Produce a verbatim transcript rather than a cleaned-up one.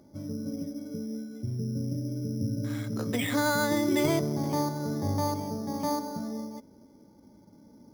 But behind it